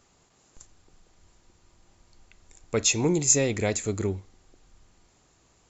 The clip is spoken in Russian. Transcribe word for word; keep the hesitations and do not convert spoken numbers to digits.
почему нельзя играть в игру